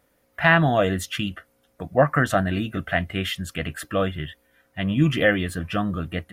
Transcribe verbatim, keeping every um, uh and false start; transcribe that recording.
Palm oil is cheap, but workers on illegal plantations get exploited, and huge areas of jungle get